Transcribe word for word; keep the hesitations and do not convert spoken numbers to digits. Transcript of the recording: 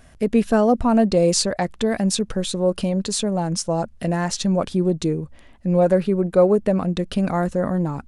It befell upon a day Sir Ector and Sir Percival came to Sir Launcelot, and asked him what he would do, and whether he would go with them unto King Arthur or not.